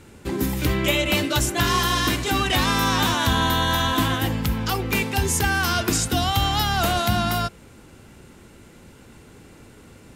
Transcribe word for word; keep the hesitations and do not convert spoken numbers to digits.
Queriendo hasta llorar, aunque cansado estoy.